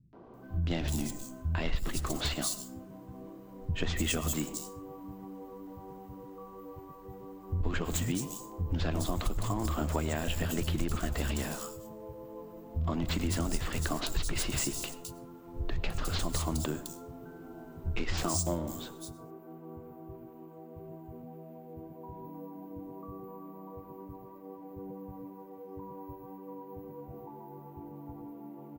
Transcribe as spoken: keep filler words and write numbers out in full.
Bienvenue à Esprit Conscient. Je suis Jordi. Aujourd'hui, nous allons entreprendre un voyage vers l'équilibre intérieur en utilisant des fréquences spécifiques de quatre cent trente-deux et cent onze.